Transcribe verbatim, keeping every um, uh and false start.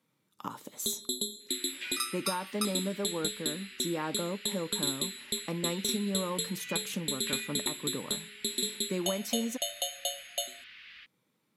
office. They got the name of the worker, Diego Pilco, a nineteen-year-old construction worker from Ecuador. They went to his